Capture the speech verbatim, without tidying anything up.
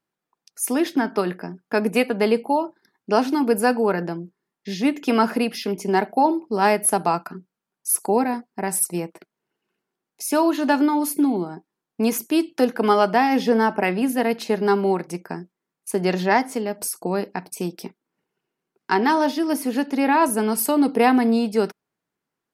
Слышно только, как где-то далеко, должно быть за городом, с жидким охрипшим тенорком лает собака. Скоро рассвет. Все уже давно уснуло. Не спит только молодая жена провизора Черномордика, содержателя Пской аптеки. Она ложилась уже три раза, но сон упрямо не идет.